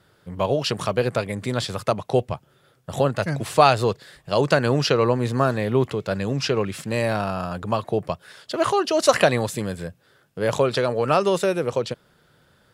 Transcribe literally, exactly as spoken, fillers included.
ברור שמחבר את ארגנטינה שזכתה בקופה, נכון? את התקופה הזאת. ראו את הנאום שלו לא מזמן, העלו אותו, את הנאום שלו לפני הגמר קופה. עכשיו, יכול להיות שעוד שחקנים עושים את זה. ויכול להיות שגם רונלדו עושה את זה, ויכול להיות ש...